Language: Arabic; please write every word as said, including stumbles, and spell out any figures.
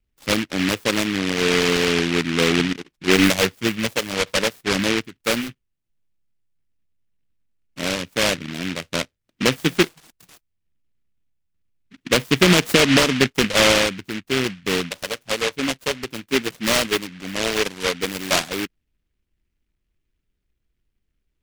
خانقه مثلا و- وال- وال- واللي هيفوز مثلا هو خلاص هو موت التاني. اه فعلا عندك حق. بس في بس في ماتشات برضه بتبقى بتنتهي ب- بحاجات حلوه، في ماتشات بتنتهي بخناقه بين الجمهور بين اللعيبه.